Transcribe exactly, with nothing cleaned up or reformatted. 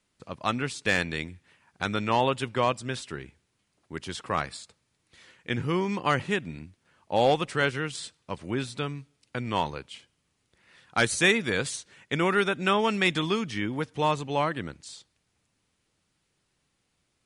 of understanding and the knowledge of God's mystery, which is Christ, in whom are hidden all the treasures of wisdom and knowledge. I say this in order that no one may delude you with plausible arguments.